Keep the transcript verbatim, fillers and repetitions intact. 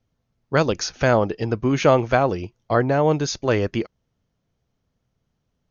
Relics found in the Bujang Valley are now on display at the